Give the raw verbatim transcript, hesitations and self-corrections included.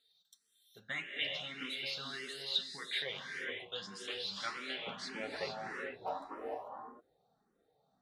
The bank maintained those facilities to support trade, local businesses, government, and small people.